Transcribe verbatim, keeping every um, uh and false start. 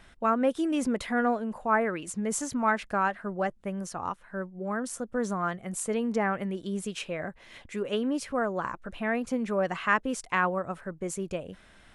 While making these maternal inquiries, Missus March got her wet things off, her warm slippers on, and sitting down in the easy chair, drew Amy to her lap, preparing to enjoy the happiest hour of her busy day.